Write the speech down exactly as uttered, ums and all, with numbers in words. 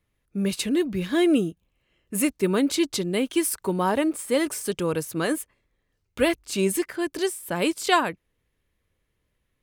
مےٚ چھنہٕ بیہانٕے ز تمن چھ چنئی کس کمارن سلکس سٹورس منٛز پرٛیتھ چیزٕ خٲطرٕ سایز چارٹ۔